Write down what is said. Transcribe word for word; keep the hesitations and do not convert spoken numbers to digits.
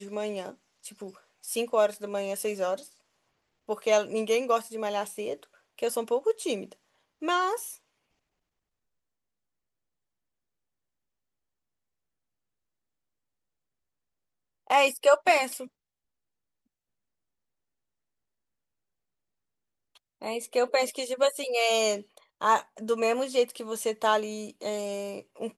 de manhã, tipo, cinco horas da manhã, seis horas, porque ela- ninguém gosta de malhar cedo, que eu sou um pouco tímida. Mas, é isso que eu penso. É isso que eu penso que, tipo assim, é a- do mesmo jeito que você tá ali é, um